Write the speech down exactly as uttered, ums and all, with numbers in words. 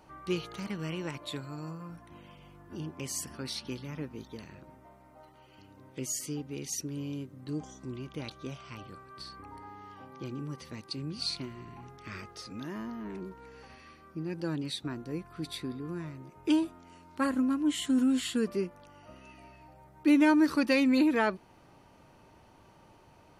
بهتره برای بچه ها این قصه خوشگله رو بگم. قصه به اسم دو خونه در یه حیاط. یعنی متوجه میشن حتما اینا دانشمندای کوچولو هن. اه برنامه‌مون شروع شده. به نام خدای مهربان.